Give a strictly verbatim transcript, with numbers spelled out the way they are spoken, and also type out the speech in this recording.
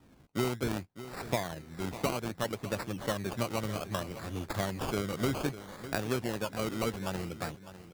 will be fine. The Saudi Public Investment Fund is not running out of money anytime soon at Moosey, and we've already got loads of money in the bank.